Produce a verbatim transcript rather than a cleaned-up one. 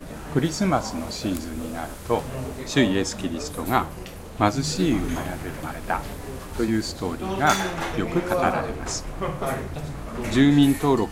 クリスマスのシーズンになると、主イエス・キリストが貧しい馬屋で生まれたというストーリーがよく語られます。住民登録